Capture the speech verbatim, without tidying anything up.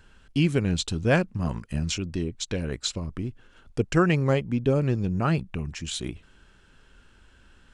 "Even as to that, Mum," answered the ecstatic Sloppy, "the turning might be done in the night, don't you see?"